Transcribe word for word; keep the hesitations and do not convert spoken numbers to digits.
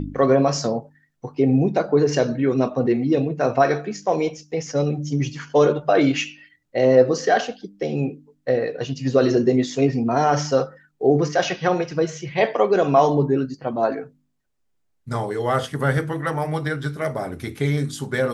programação, porque muita coisa se abriu na pandemia, muita vaga, principalmente pensando em times de fora do país. É, você acha que tem, é, a gente visualiza demissões em massa, ou você acha que realmente vai se reprogramar o modelo de trabalho? Não, eu acho que vai reprogramar o modelo de trabalho, que quem souber